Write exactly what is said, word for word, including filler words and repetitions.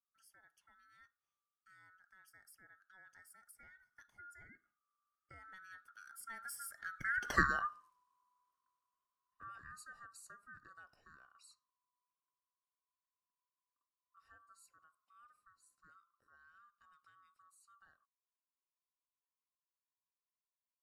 sort of turning it, and there's that sort of old desert sound that comes in, and then you have the bass. Now this is a good color. We also have several other colors. We have this sort of beautiful slate gray, and again you can see that